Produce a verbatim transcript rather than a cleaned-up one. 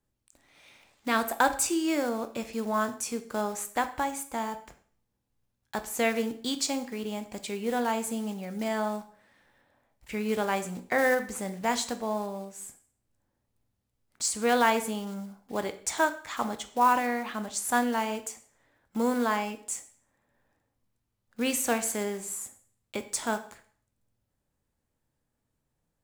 Now it's up to you if you want to go step by step, observing each ingredient that you're utilizing in your meal. If you're utilizing herbs and vegetables, just realizing what it took, how much water, how much sunlight, moonlight, resources it took